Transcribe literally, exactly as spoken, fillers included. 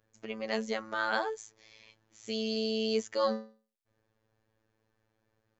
primeras llamadas, sí es como